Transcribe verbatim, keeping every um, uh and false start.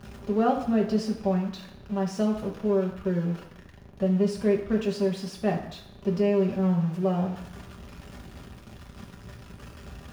The wealth might disappoint, myself a poorer prove, than this great purchaser suspect, the daily own of love.